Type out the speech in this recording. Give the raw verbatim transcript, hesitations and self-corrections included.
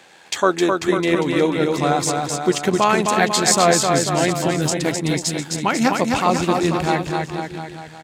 targeted prenatal yoga class, which combines exercise with mindfulness techniques, might have a positive impact